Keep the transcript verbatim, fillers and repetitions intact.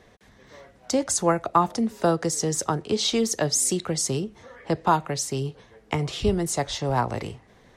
Dick's work often focuses on issues of secrecy, hypocrisy, and human sexuality.